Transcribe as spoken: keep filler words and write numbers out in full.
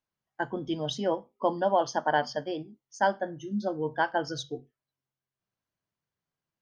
A continuació, com no vol separar-se d'ell, salten junts al volcà que els escup.